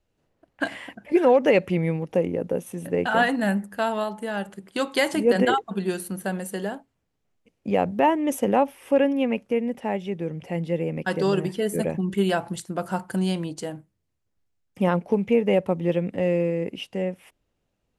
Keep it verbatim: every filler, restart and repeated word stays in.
Bir gün orada yapayım yumurtayı ya da sizdeyken. Aynen, kahvaltıya artık. Yok, Ya gerçekten da ne yapabiliyorsun sen mesela? ya ben mesela fırın yemeklerini tercih ediyorum tencere Ay doğru, bir yemeklerine keresinde göre. kumpir yapmıştım. Bak, hakkını yemeyeceğim. Yani kumpir de yapabilirim. Ee, işte